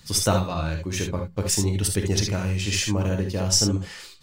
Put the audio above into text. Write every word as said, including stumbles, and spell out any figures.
to stává, jakože pak, pak si někdo zpětně říká, ježišmarja, teď já jsem